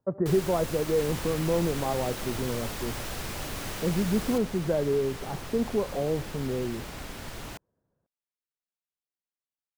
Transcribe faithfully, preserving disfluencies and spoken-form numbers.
interrupted his life that day, and for a moment my life was interrupted. As ridiculous as that is, I think we're all familiar